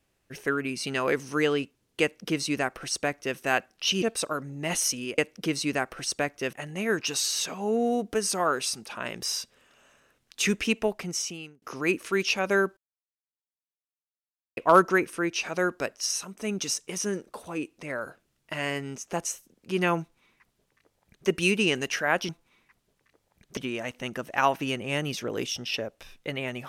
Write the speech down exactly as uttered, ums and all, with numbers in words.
thirties, you know, it really get gives you that perspective that ships are messy. It gives you that perspective, and they are just so bizarre sometimes. Two people can seem great for each other. They are great for each other, but something just isn't quite there. And that's, you know, the beauty and the tragedy, I think, of Alvy and Annie's relationship in Annie